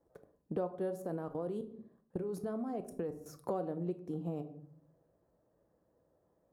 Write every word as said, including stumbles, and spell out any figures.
Doctor ثنا غوری، روزنامہ express column لکھتی ہیں۔